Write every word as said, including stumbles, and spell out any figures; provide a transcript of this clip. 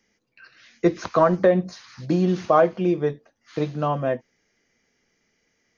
Its contents deal partly with trigonometry.